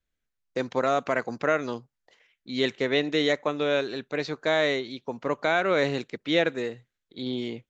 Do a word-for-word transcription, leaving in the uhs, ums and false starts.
temporada para comprar, ¿no? Y el que vende ya cuando el, el precio cae y compró caro es el que pierde. Y